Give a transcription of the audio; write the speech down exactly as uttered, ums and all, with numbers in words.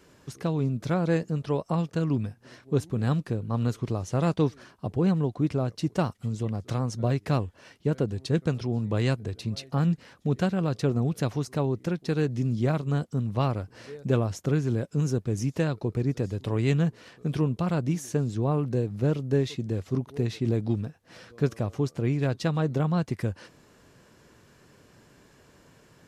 ca o intrare într-o altă lume. Vă spuneam că m-am născut la Saratov, apoi am locuit la Chita, în zona Transbaikal. Iată de ce, pentru un băiat de cinci ani, mutarea la Cernăuți a fost ca o trecere din iarnă în vară, de la străzile înzăpezite, acoperite de troiene, într-un paradis senzual de verde și de fructe și legume. Cred că a fost trăirea cea mai dramatică,